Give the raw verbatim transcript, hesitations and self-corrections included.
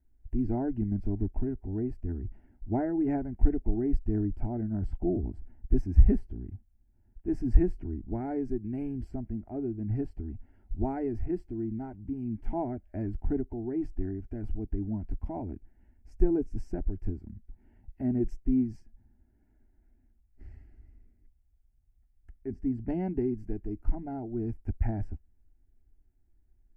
these arguments over critical race theory. Why are we having critical race theory taught in our schools? This is history. This is history. Why is it named something other than history? Why is history not being taught as critical race theory, if that's what they want to call it? Still, it's the separatism. And it's these it's these band-aids that they come out with to pacify